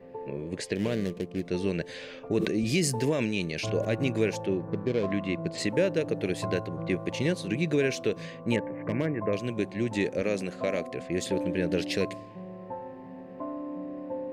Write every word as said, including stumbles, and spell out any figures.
в экстремальные какие-то зоны. Вот есть два мнения, что одни говорят, что подбирай людей под себя, да, которые всегда этому тебе подчинятся, другие говорят, что нет, в команде должны быть люди разных характеров. Если вот, например, даже человек